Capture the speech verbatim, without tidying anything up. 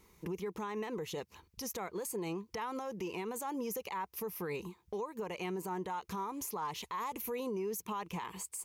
With your Prime membership. To start listening, download the Amazon Music app for free or go to amazon.com slash ad-free news podcasts.